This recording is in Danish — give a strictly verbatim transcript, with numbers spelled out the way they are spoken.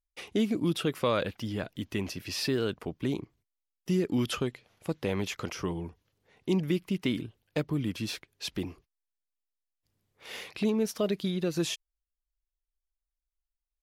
Ikke udtryk for, at de har identificeret et problem. Det er udtryk for damage control. En vigtig del af politisk spin. Clements strategi, der